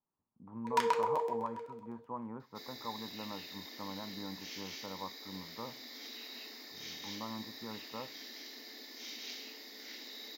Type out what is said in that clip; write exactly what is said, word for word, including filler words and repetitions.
bundan daha olaysız bir son yarış zaten kabul edilemez muhtemelen bir önceki yarışlara baktığımızda. Bundan önceki yarışlar